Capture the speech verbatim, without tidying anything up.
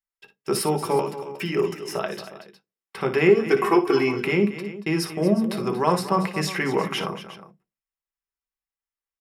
the so-called field site. Today, the Cropeline Gate is home to the Rostock History Workshop.